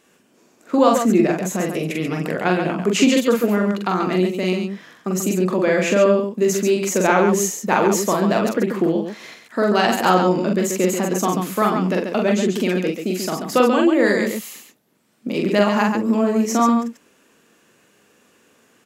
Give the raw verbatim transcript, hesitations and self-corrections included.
Who else can do that besides Adrienne Lenker? I don't know. But she just performed um, Anything on the Stephen Colbert Show this week, so that was that was fun. That was pretty cool. Her last album, Hibiscus, had the song From that eventually became a Big Thief song. So I wonder if maybe that'll happen with one of these songs.